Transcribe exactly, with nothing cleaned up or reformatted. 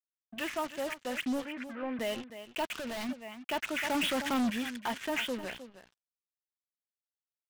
deux cent seize place Maurice Blondel, quatre-vingts, quatre cent soixante-dix à Saint-Sauveur.